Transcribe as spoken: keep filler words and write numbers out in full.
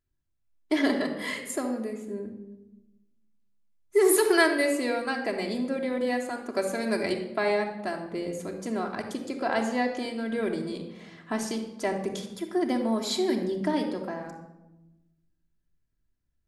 そうです。そうなんですよ。なんかね、インド料理屋さんとかそういうのがいっぱいあったんで、そっちの、あ、結局アジア系の料理に走っちゃって、結局でも週にかいとか、